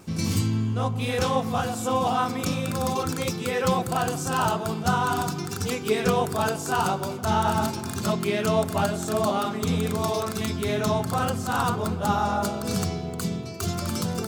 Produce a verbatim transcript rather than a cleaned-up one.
No quiero falsos amigos, ni quiero falsa bondad, ni quiero falsa bondad. No quiero falsos amigos, ni quiero falsa bondad.